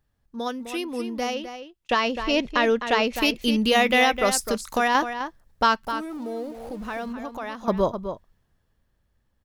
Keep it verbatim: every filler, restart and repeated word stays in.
মন্ত্ৰী মুণ্ডাই ট্ৰাইফেড আৰু ট্ৰাইফেড ইণ্ডিয়াৰ দ্বাৰা প্ৰস্তুত কৰা পাকুৰ মৌও শুভাৰম্ভ কৰা হ'ব।